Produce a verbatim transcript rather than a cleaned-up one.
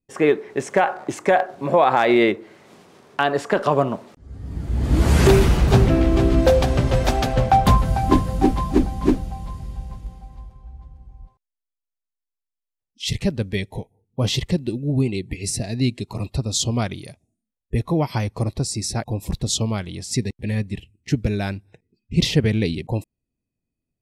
iska iska iska muxuu ahaayay aan iska qabano shirkadda Beko waa shirkadda ugu weyn ee bixisa adeegga korontada Soomaaliya. Beko waxa ay koronto siisaa koonfurta Soomaaliya sida Banaadir, Jubbaland, Hirshabelle iyo